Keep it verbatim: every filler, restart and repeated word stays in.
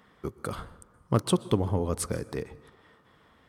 というか、まあ、ちょっと魔法が使えて、